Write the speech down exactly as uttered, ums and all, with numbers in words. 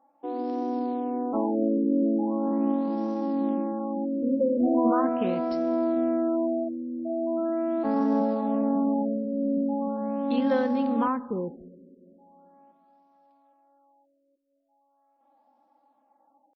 Market. E-learning market.